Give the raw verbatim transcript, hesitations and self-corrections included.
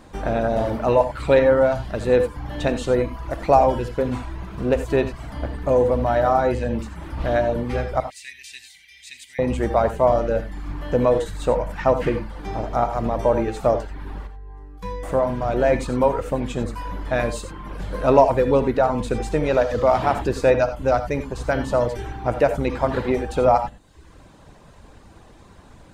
um, a lot clearer, as if potentially a cloud has been lifted over my eyes, and um, I would say this is, since my injury, by far the, the most sort of healthy uh, my body has felt. From my legs and motor functions, as a lot of it will be down to the stimulator, but I have to say that, that I think the stem cells have definitely contributed to that.